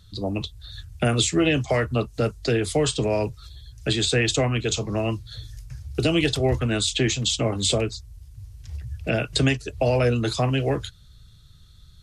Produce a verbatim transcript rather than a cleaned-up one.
at the moment. And it's really important that, that uh, first of all, as you say, Stormont gets up and running, but then we get to work on the institutions north and south uh, to make the all-island economy work.